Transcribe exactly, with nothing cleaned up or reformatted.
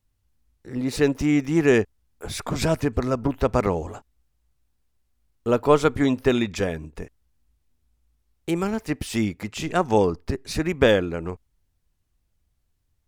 Gli sentii dire «Scusate per la brutta parola». La cosa più intelligente. I malati psichici a volte si ribellano.